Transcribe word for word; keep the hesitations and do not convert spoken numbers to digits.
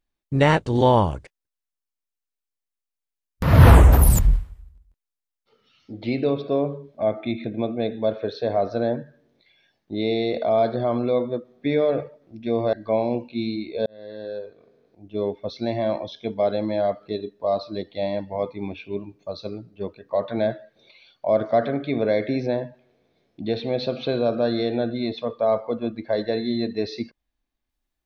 Natlog. जी दोस्तों, आपकी खिदमत में एक बार फिर से हाज़िर हैं। ये आज हम लोग प्योर जो है गाँव की जो फसलें हैं उसके बारे में आपके पास लेके आए हैं। बहुत ही मशहूर फसल जो कि कॉटन है, और कॉटन की वैरायटीज़ हैं, जिसमें सबसे ज़्यादा ये ना जी इस वक्त आपको जो दिखाई जा रही है ये देसी